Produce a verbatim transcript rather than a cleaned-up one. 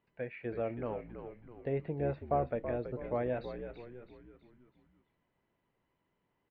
Species are known, dating as far back as the Triassic.